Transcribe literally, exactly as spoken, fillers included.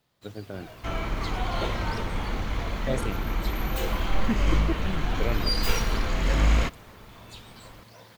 Perfectamente. Casi. Pero no.